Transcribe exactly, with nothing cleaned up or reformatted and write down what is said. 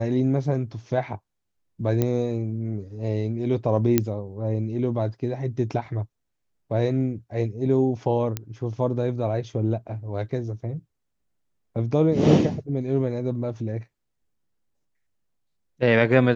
شايلين مثلا تفاحة، بعدين ينقلوا ترابيزة، وهينقلوا بعد كده حتة لحمة، وبعدين هينقلوا فار، يشوفوا الفار ده يفضل عايش ولا لأ، وهكذا فاهم. هيفضلوا ينقلوا كده لحد ما ينقلوا بني آدم بقى في الآخر. ده يبقى جامد